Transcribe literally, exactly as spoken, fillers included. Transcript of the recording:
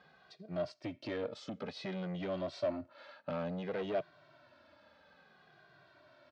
на стыке с суперсильным Йонасом, невероятно